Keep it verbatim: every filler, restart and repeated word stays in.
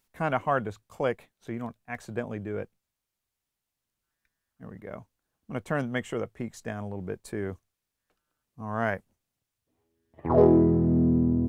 kind of hard to click so you don't accidentally do it. There we go. I'm going to turn, make sure the peak's down a little bit too. All right.